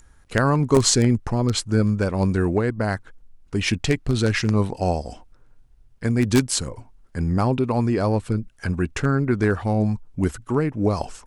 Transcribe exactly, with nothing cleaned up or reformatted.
Karam Gosain promised them that on their way back they should take possession of all. And they did so, and mounted on the elephant and returned to their home with great wealth.